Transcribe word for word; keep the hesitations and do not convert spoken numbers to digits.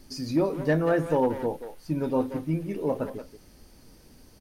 decisió ja no és del autor, sinó del qui tingui la patent.